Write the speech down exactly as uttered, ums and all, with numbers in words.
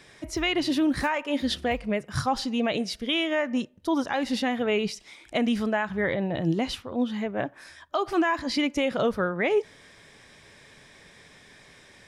Het tweede seizoen ga ik in gesprek met gasten die mij inspireren, die tot het uiterste zijn geweest en die vandaag weer een, een les voor ons hebben. Ook vandaag zit ik tegenover Ray.